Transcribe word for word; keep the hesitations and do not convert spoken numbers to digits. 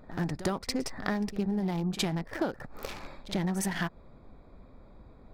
and adopted and given the name Jenna Cook. Jenna was a happy